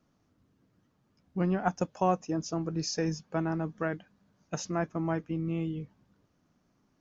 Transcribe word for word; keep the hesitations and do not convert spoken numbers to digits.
When you're at a party and somebody says banana bread, a sniper might be near you.